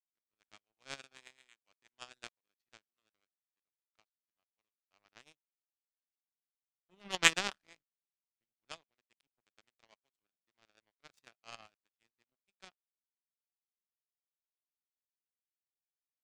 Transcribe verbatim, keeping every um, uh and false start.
de Cabo Verde, Guatemala, por decir algunos de los, de los casos que me acuerdo que estaban ahí. Hubo un homenaje vinculado con este equipo que también trabajó sobre el tema de la democracia al presidente Mujica.